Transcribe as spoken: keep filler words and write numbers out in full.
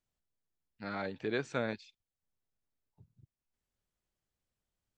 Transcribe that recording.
Ah, interessante.